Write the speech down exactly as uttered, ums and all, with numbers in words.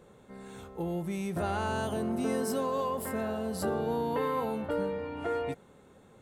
Oh, wie waren wir so versunken.